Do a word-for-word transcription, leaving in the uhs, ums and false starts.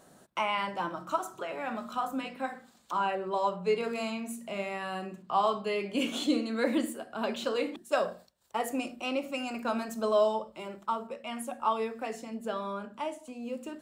and I'm a cosplayer, I'm a cosmaker. I love video games and all the geek universe actually. So ask me anything in the comments below and I'll answer all your questions on S G YouTube.